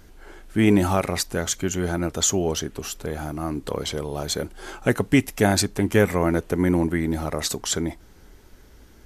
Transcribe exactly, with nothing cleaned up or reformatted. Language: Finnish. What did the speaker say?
viiniharrastajaksi, kysyi häneltä suositusta ja hän antoi sellaisen. Aika pitkään sitten kerroin, että minun viiniharrastukseni